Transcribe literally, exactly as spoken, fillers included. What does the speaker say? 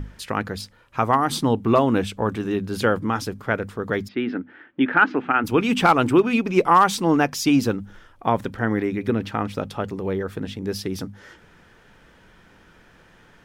strikers. Have Arsenal blown it, or do they deserve massive credit for a great season? Newcastle fans, will you challenge? Will you be the Arsenal next season of the Premier League? You're going to challenge that title the way you're finishing this season.